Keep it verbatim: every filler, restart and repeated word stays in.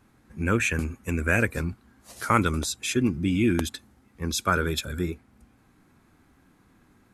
Notion in the Vatican condoms shouldn't be used in spite of H I V.